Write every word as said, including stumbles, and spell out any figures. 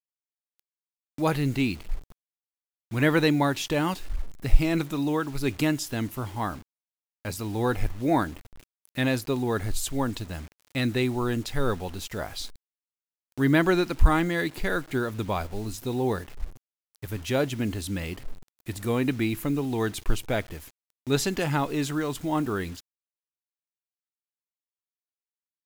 What indeed? Whenever they marched out, the hand of the Lord was against them for harm, as the Lord had warned, and as the Lord had sworn to them, and they were in terrible distress. Remember that the primary character of the Bible is the Lord. If a judgment is made, it's going to be from the Lord's perspective. Listen to how Israel's wanderings